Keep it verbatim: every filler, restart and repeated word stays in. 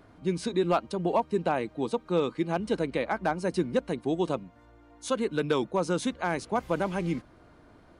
Nhưng sự điên loạn trong bộ óc thiên tài của Joker khiến hắn trở thành kẻ ác đáng dè chừng nhất thành phố Gotham. Xuất hiện lần đầu qua The Suicide Squad vào năm hai nghìn